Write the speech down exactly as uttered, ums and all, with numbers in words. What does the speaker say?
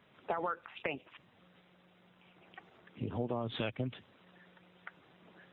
That works. Thanks. Okay, hold on a second.